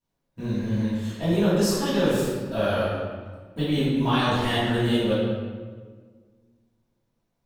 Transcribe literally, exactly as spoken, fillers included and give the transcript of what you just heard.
Mhm. And, you know, this kind of, uh, maybe mild hand-wringing, but